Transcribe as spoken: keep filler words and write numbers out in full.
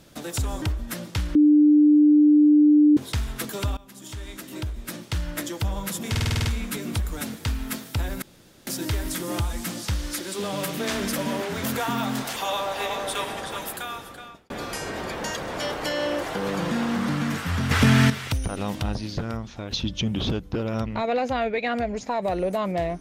سلام عزیزم، فرشید جون دوست دارم. اول از همه بگم امروز تولدمه.